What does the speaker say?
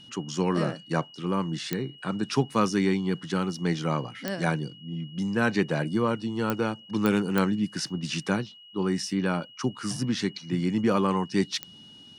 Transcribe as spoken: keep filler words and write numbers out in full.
çok zorla evet. yaptırılan bir şey. Hem de çok fazla yayın yapacağınız mecra var. Evet. Yani binlerce dergi var dünyada. Bunların önemli bir kısmı dijital. Dolayısıyla çok hızlı bir şekilde yeni bir alan ortaya çıkıyor.